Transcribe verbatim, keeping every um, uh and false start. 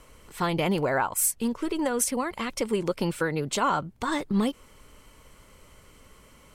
find anywhere else, including those who aren't actively looking for a new job, but might